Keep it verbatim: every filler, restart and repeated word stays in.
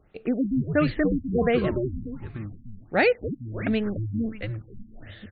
It would be so simple to obey him, right? I mean,